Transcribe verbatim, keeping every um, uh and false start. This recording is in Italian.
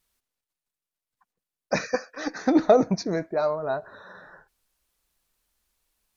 No, non ci mettiamo là.